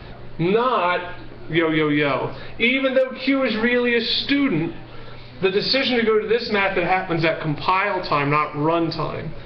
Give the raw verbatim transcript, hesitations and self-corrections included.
not yo, yo, yo. Even though Q is really a student, the decision to go to this method happens at compile time, not run time.